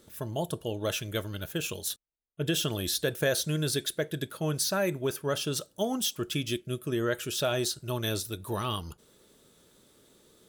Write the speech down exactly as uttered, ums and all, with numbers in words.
from multiple Russian government officials. Additionally, steadfast noon is expected to coincide with Russia's own strategic nuclear exercise known as the Grom.